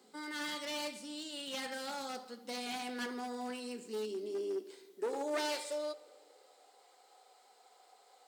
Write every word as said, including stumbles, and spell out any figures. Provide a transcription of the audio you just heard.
Una grezia tutte marmoni fini, due su